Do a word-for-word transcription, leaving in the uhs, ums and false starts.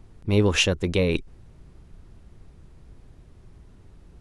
Mabel shut the gate.